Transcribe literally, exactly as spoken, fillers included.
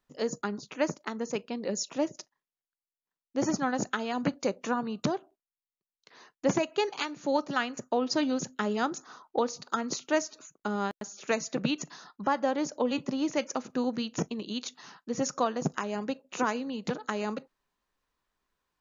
is unstressed and the second is stressed. This is known as iambic tetrameter. The second and fourth lines also use iambs or unstressed uh, stressed beats, but there is only three sets of two beats in each. This is called as iambic trimeter. Iambic